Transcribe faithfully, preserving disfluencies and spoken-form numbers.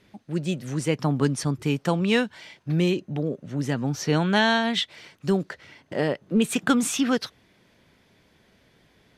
Vous dites, vous êtes en bonne santé, tant mieux, mais bon, vous avancez en âge, donc, euh, mais c'est comme si votre